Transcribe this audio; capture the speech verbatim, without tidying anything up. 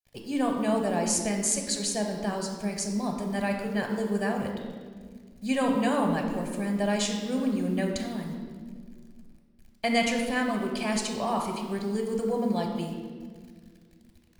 You don't know that I spend six or seven thousand francs a month and that I could not live without it. You don't know, my poor friend, that I should ruin you in no time, and that your family would cast you off if you were to live with a woman like me.